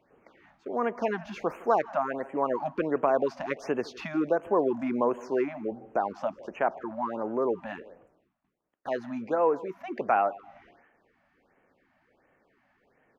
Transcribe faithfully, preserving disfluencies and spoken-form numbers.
So I want to kind of just reflect on, if you want to open your Bibles to Exodus two, that's where we'll be mostly. We'll bounce up to chapter one a little bit as we go, as we think about